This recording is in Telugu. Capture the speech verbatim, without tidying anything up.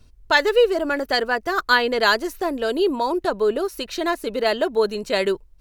పదవీ విరమణ తర్వాత ఆయన రాజస్థాన్లోని మౌంట్ అబూలో శిక్షణా శిబిరాల్లో బోధించాడు.